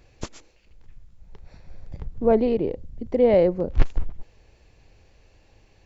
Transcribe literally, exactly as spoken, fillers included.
валерия петряева